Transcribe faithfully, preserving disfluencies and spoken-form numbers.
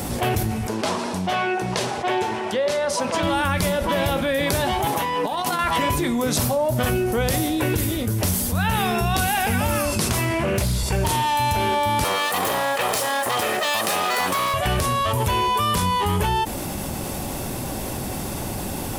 Yes, until I get there, baby, all I can do is hope and pray.